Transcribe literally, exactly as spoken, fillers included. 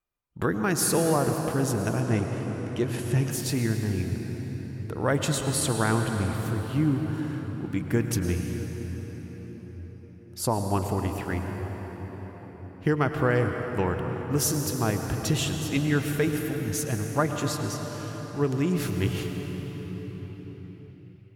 Bring my soul out of prison, that I may give thanks to your name. The righteous will surround me, for you will be good to me. Psalm one forty-three. Hear my prayer, Lord. Listen to my petitions. In your faithfulness and righteousness, relieve me.